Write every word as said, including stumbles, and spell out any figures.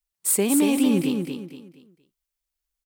生命倫理。